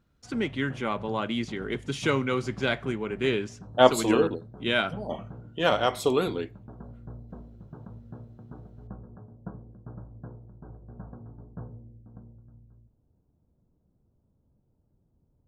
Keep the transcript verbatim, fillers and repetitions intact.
to make your job a lot easier if the show knows exactly what it is. Absolutely. So yeah. yeah. Yeah, absolutely.